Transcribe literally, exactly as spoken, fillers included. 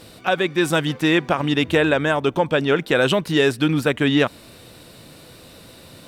avec des invités, parmi lesquels la maire de Campagnol qui a la gentillesse de nous accueillir.